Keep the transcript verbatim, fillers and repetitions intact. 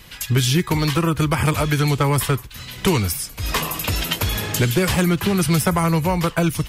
بتجيكم من درة البحر الأبيض المتوسط تونس. نبدأ حلم تونس من سبعة نوفمبر ألف